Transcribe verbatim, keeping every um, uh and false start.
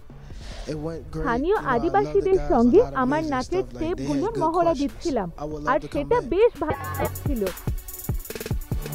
স্থানীয় আদিবাসীদের সঙ্গে আমার নাচের স্টেপগুলো মহড়া দিচ্ছিলাম আর সেটা বেশ ভালো ছিল।